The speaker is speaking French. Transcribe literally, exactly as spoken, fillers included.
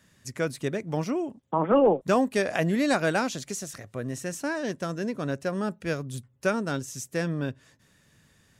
syndicats du Québec. Bonjour. Bonjour. Donc, euh, annuler la relâche, est-ce que ça ne serait pas nécessaire, étant donné qu'on a tellement perdu de temps dans le système